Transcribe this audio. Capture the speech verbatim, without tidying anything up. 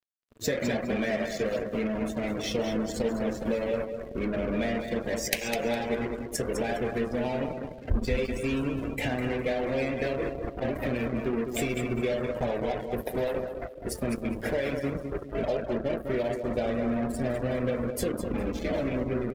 checking out the matchup, you know what I'm saying, showing so much love, you know, the matchup that skyrocketed to the life of his own. Jay-Z, Kanye got wind of it. I'm gonna do a C D together called Watch the Flow. It's gonna be crazy. And Oprah Winfrey also got, you know what I'm saying, wind of it too. I mean, she don't even really